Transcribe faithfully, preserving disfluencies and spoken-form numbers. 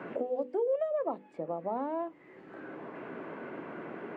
কতগুলো আমার বাচ্চা বাবা।